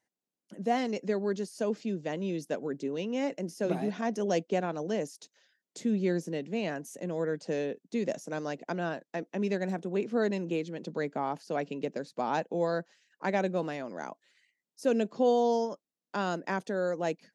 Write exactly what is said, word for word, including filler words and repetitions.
then there were just so few venues that were doing it. And so right. you had to like get on a list two years in advance in order to do this. And I'm like, I'm not, I'm, I'm either going to have to wait for an engagement to break off so I can get their spot, or I got to go my own route. So Nicole, um, after like